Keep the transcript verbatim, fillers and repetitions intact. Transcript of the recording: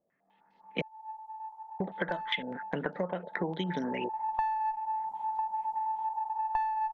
In production and the product cooled evenly.